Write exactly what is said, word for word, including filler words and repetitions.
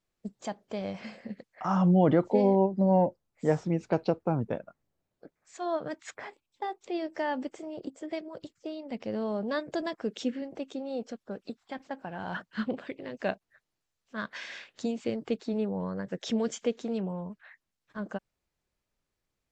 行っちゃって。ああ、もう旅で、行の休み使っちゃったみたいな。そう、まあ、使ったっていうか、別にいつでも行っていいんだけど、なんとなく気分的にちょっと行っちゃったから、あんまりなんか、まあ、金銭的にも、なんか気持ち的にも、なんか